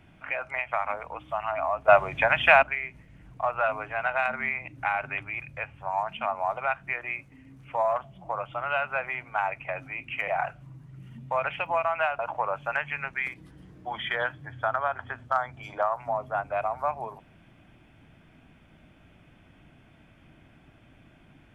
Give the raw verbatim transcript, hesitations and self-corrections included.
از محورهای استانهای آذربایجان شرقی، آذربایجان غربی، اردبیل، اصفهان، چهارمحال بختیاری، فارس، خراسان رضوی، مرکزی، کیز. بارش باران در خراسان جنوبی، بوشهر، سیستان و بلوچستان، گیلان، مازندران و هرمز.